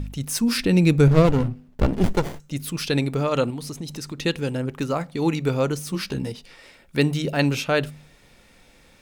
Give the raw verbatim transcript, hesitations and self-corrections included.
die zuständige Behörde, dann ist das die zuständige Behörde, dann muss das nicht diskutiert werden. Dann wird gesagt, jo, die Behörde ist zuständig. Wenn die einen Bescheid